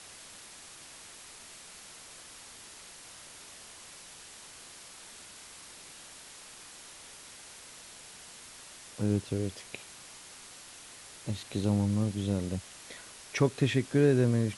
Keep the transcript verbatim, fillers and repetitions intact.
Evet, evet. Eski zamanlar güzeldi. Çok teşekkür ederim Elif.